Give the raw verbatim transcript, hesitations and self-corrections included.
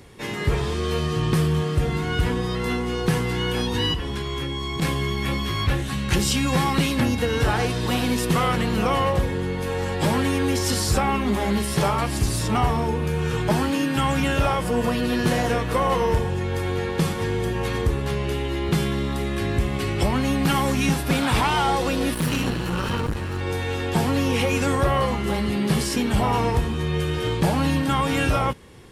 Cause you only need the light when it's burning low, only miss the sun when it starts to snow, only know you love her when you let her go, only know you've been high when you feel, only hate the road when you're missing home, only know you love